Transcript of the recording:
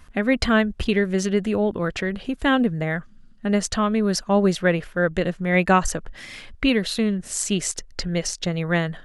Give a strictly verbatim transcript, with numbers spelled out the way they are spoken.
Every time Peter visited the old orchard, he found him there, and as Tommy was always ready for a bit of merry gossip, Peter soon ceased to miss Jenny Wren.